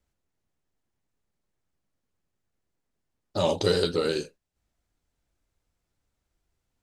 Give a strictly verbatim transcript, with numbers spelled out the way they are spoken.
哦，对对